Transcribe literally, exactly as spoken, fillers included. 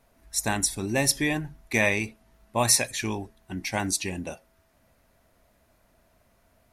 stands for lesbian, gay, bisexual and transgender.